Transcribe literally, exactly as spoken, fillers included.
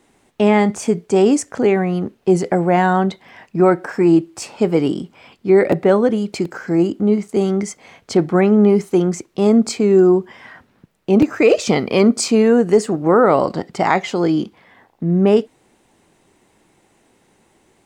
And today's clearing is around your creativity, your ability to create new things, to bring new things into, into creation, into this world, to actually make